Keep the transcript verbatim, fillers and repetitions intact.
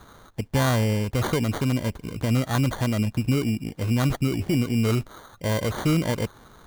at der, øh, der så man simpelthen, at der er noget ejendomshandlerne gik ned i, altså nærmest ned i, helt ned i nul, og, og siden at, at